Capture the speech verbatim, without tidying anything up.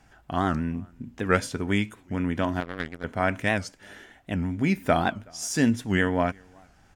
on the rest of the week when we don't have a regular podcast. And we thought, since we are watching